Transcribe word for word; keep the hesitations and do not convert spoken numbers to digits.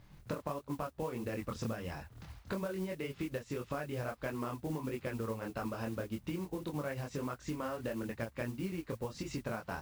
Terpaut empat poin dari Persebaya. Kembalinya David da Silva diharapkan mampu memberikan dorongan tambahan bagi tim untuk meraih hasil maksimal dan mendekatkan diri ke posisi teratas.